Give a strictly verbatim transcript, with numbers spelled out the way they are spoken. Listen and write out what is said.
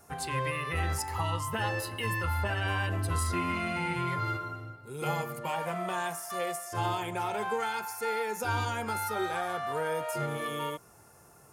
T V is cause that is the fantasy. Loved by the masses, sign autographs, says I'm a celebrity.